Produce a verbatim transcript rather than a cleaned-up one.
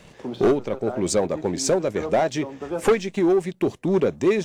Outra conclusão da Comissão da Verdade foi de que houve tortura desde